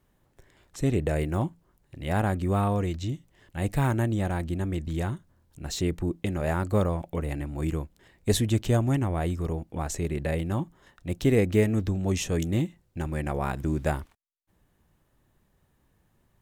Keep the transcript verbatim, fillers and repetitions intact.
Cylinder ĩno nĩ ya rangi wa orange na ĩkahanania rangi na mĩthia na shape ĩno ya ngoro ũrĩa nĩ mũirũ. Gĩcunjĩ kĩa mwena wa igũrũ wa cylinder ĩno nĩ kĩrenge nuthu mũico-inĩ na mwena wa thutha.